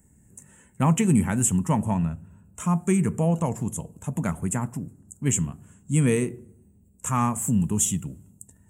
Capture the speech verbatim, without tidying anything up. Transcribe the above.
然后这个女孩子什么状况呢？她背着包到处走，她不敢回家住。为什么？因为她父母都吸毒。